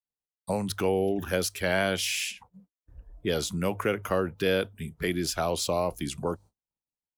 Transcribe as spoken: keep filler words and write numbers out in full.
owns gold, has cash. He has no credit card debt. He paid his house off. He's worked